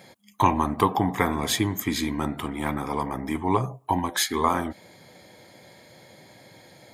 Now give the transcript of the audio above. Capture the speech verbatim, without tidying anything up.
El mentó comprèn la símfisi mentoniana de la mandíbula o maxil·lar inferior.